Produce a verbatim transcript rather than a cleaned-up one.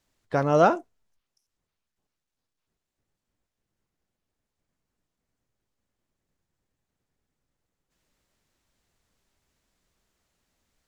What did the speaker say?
¿Canadá?